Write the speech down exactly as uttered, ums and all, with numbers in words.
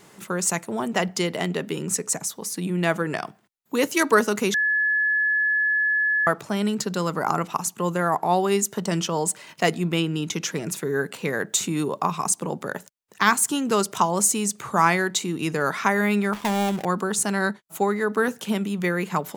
for a second one that did end up being successful. So you never know. With your birth location are planning to deliver out of hospital, there are always potentials that you may need to transfer your care to a hospital birth. Asking those policies prior to either hiring your home or birth center for your birth can be very helpful.